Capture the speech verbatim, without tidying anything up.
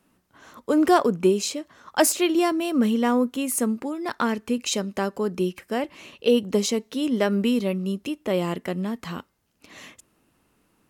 उनका उद्देश्य ऑस्ट्रेलिया में महिलाओं की संपूर्ण आर्थिक क्षमता को देखकर एक दशक की लंबी रणनीति तैयार करना था।